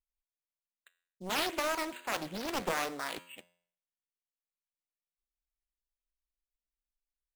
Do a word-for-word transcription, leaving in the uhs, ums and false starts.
Meibarren foar de hiele dei meitsje.